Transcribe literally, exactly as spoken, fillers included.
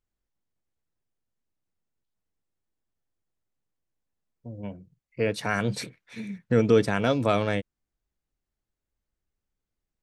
Ừ. Thế là chán. Nhưng tôi chán lắm vào này.